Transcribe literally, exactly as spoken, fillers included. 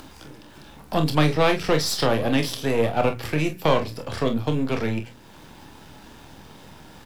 Ond mae rhai rhwystrau yn eu lle ar y prif ffordd rhwng Hwngari